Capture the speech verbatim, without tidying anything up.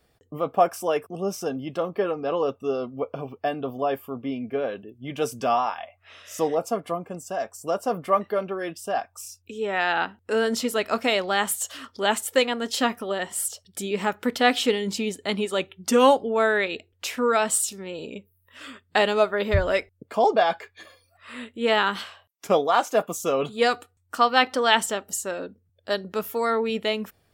But Puck's like, listen, you don't get a medal at the w- end of life for being good. You just die. So let's have drunken sex. Let's have drunk underage sex. Yeah. And then she's like, okay, last last thing on the checklist. Do you have protection? And she's and he's like, don't worry. Trust me. And I'm over here like... Callback. Yeah. To last episode. Yep. Callback to last episode. And before we thank